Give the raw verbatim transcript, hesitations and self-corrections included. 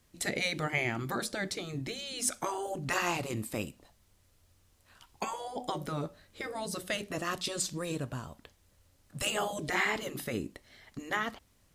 to Abraham. Verse thirteen, these all died in faith. All of the heroes of faith that I just read about, they all died in faith, not